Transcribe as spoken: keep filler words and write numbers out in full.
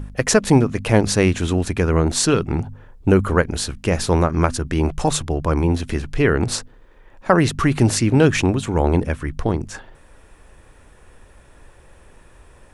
Accepting that the Count's age was altogether uncertain, no correctness of guess on that matter being possible by means of his appearance, Harry's preconceived notion was wrong in every point.